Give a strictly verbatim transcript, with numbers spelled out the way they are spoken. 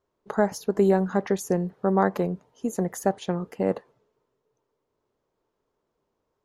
Impressed with the young Hutcherson, remarking, He's an exceptional kid.